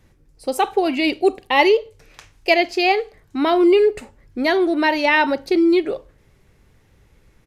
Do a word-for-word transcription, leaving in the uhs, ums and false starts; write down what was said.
so sappo e joyi août ari chrétien mawninto ñalngu Mariama cenniɗo